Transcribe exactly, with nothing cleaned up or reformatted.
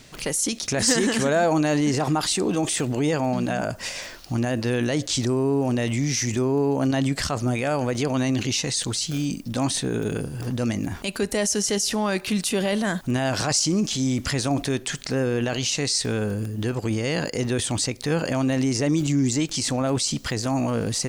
Classique. Classique, voilà. On a les arts martiaux. Donc sur Bruyères, on a, on a de l'aïkido, on a du judo, on a du krav maga. On va dire, on a une richesse aussi dans ce domaine. Et côté association culturelle ? On a Racine qui présente toute la, la richesse de Bruyères et de son secteur. Et on a les Amis du musée qui sont là aussi présents euh, cette